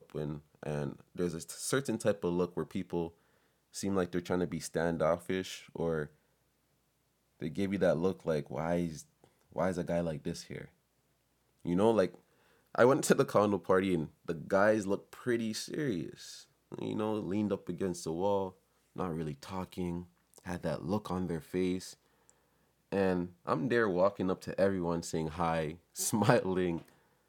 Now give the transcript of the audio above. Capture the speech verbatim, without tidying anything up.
in, and there's a certain type of look where people seem like they're trying to be standoffish, or they give you that look like, why is why is a guy like this here? You know, like, I went to the condo party and the guys looked pretty serious. You know, leaned up against the wall, not really talking, had that look on their face. And I'm there walking up to everyone saying hi, smiling,